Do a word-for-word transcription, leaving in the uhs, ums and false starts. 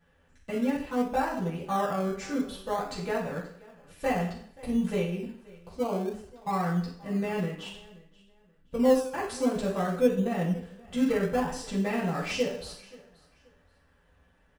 And yet how badly are our troops brought together, fed, conveyed, clothed, armed, and managed. The most excellent of our good men do their best to man our ships.